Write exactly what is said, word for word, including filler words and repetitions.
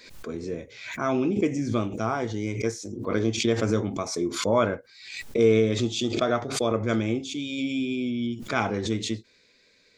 Pois é. A única desvantagem é que, assim, quando a gente queria fazer algum passeio fora, é, a gente tinha que pagar por fora, obviamente, e, cara, a gente